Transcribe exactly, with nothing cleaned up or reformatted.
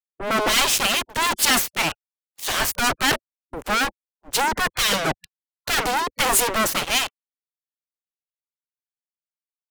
نمائشیں دلچسپ ہیں، خاص طور پر وہ جن کا تعلق قدیم تہذیبوں سے ہے۔